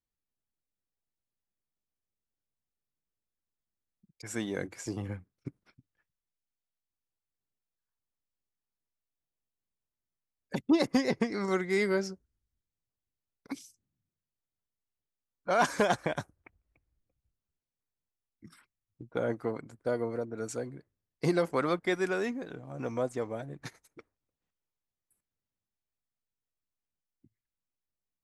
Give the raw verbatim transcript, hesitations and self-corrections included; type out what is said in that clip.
qué sé yo, qué sé yo. ¿Por qué digo eso? Te estaban co- te estaba comprando la sangre. ¿Y la forma que te lo dije? No, nomás ya valen.